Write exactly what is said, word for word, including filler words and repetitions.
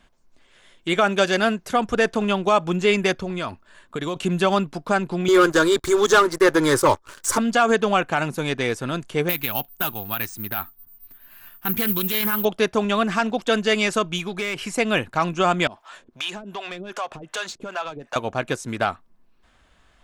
이간 과제는 트럼프 대통령과 문재인 대통령, 그리고 김정은 북한 국무위원장이 비무장지대 등에서 삼자 회동할 가능성에 대해서는 계획에 없다고 말했습니다. 한편 문재인 한국 대통령은 한국전쟁에서 미국의 희생을 강조하며 미한 동맹을 더 발전시켜 나가겠다고 밝혔습니다.